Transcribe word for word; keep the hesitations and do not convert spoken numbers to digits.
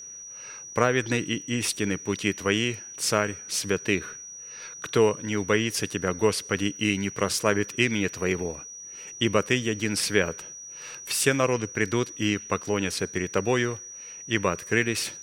Праведны и истинны пути Твои, Царь святых. Кто не убоится Тебя, Господи, и не прославит имени Твоего, ибо Ты един свят. Все народы придут и поклонятся перед Тобою, ибо открылись